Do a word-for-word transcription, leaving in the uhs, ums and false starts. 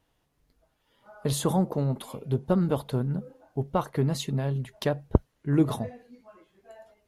Elle se rencontre de Pemberton au parc national du cap Le Grand.